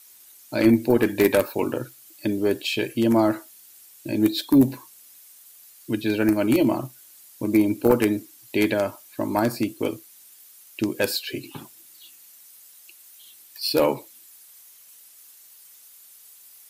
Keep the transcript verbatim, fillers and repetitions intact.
uh, imported data folder in which uh, E M R, in which Sqoop, which is running on E M R, will be importing data from MySQL to S three. So